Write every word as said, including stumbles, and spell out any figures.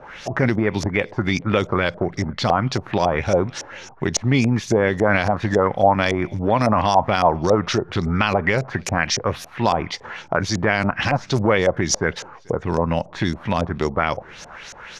going to be able to get to the local airport in time to fly home, which means they're going to have to go on a one and a half hour road trip to Malaga to catch a flight. And Zidane has to weigh up his steps whether or not to fly to Bilbao.